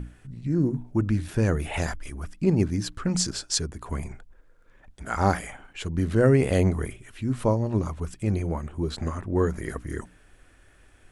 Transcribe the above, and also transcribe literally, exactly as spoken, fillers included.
"You would be very happy with any of these princes," said the queen, "and I shall be very angry if you fall in love with anyone who is not worthy of you."